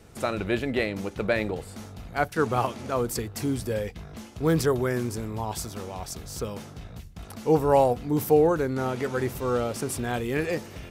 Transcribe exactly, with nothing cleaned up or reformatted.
It's on a division game with the Bengals. After about, I would say, Tuesday, wins are wins and losses are losses. So overall, move forward and uh, get ready for uh, Cincinnati. And it, it,